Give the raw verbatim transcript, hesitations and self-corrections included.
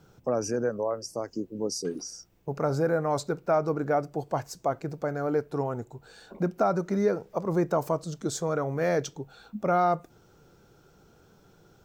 Prazer enorme estar aqui com vocês. O prazer é nosso, deputado. Obrigado por participar aqui do painel eletrônico. Deputado, eu queria aproveitar o fato de que o senhor é um médico para